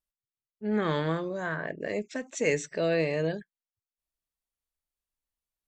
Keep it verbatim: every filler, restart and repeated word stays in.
No, ma guarda, è pazzesco, vero?